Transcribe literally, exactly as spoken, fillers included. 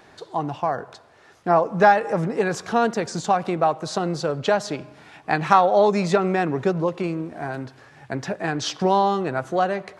on the heart. Now, that in its context is talking about the sons of Jesse and how all these young men were good-looking and, and, and strong and athletic.